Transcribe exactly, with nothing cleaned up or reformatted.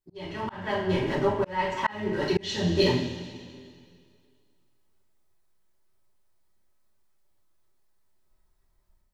演《甄嬛传》的演员都回来参与了这个盛典。